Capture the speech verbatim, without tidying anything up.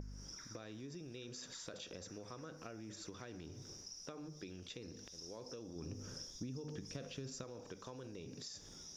By using names such as Muhammad Arif Suhaimi, Thum Ping Chen, and Walter Woon, we hope to capture some of the common names.